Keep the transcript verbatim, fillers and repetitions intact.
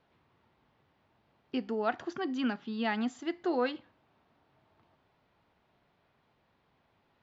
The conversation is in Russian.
эдуард хуснутдинов я не святой